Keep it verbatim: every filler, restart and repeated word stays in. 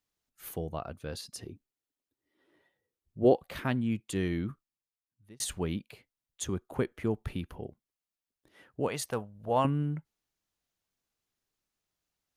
for that adversity. What can you do this week to equip your people? What is the one